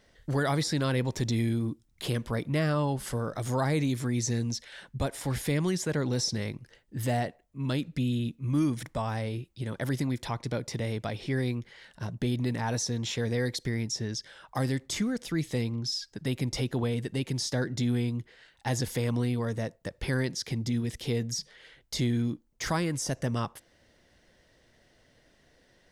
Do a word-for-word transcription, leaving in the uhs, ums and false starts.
We're obviously not able to do camp right now for a variety of reasons, but for families that are listening that might be moved by, you know, everything we've talked about today, by hearing uh, Baden and Addison share their experiences, are there two or three things that they can take away that they can start doing as a family, or that, that parents can do with kids to try and set them up?